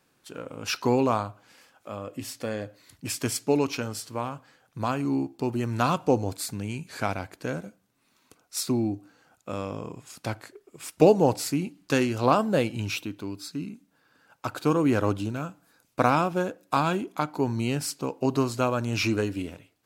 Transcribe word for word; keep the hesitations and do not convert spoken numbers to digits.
škola, isté, isté spoločenstva majú, poviem, nápomocný charakter, sú v, tak, v pomoci tej hlavnej inštitúcii, a ktorou je rodina, práve aj ako miesto odovzdávania živej viery.